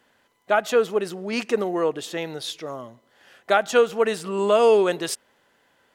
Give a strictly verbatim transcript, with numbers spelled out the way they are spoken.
God chose what is weak in the world to shame the strong. God chose what is low and to